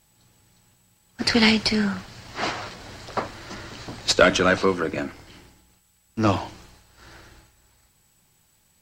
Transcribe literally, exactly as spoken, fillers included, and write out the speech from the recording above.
What will I do? Start your life over again. No.